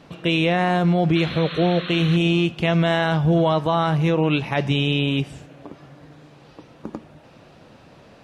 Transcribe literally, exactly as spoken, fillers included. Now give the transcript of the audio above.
القيام بحقوقه كما هو ظاهر الحديث.